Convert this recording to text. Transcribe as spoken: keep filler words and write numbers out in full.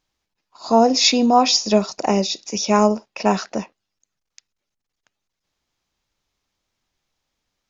Chaill sí máistreacht air de cheall cleachta.